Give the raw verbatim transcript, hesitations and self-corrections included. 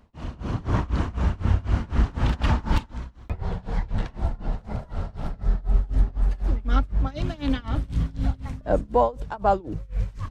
Bolt Abalu.